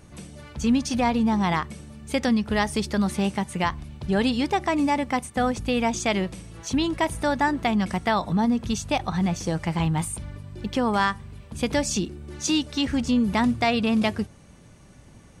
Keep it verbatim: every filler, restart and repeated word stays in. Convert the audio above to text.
地道でありながら瀬戸に暮らす人の生活がより豊かになる活動をしていらっしゃる市民活動団体の方をお招きしてお話を伺います。今日は瀬戸市地域婦人団体連絡